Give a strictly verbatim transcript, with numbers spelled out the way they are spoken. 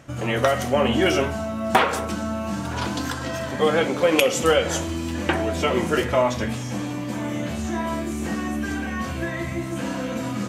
and you're about to want to use them, go ahead and clean those threads with something pretty caustic.